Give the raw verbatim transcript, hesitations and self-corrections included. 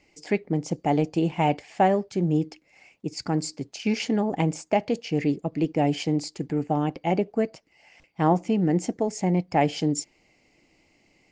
District municipality had failed to meet its constitutional and statutory obligations to provide adequate, healthy municipal sanitation